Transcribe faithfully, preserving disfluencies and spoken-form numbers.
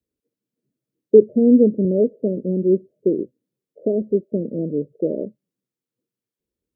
It turns into North Saint Andrew's Street, crosses Saint Andrew's Square.